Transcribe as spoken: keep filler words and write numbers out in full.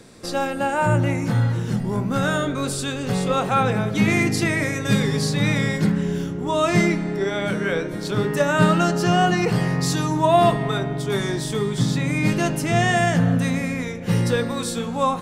在哪里？我们不是说好要一起旅行？我一个人走到了这里，是我们最熟悉的天地，这不是我。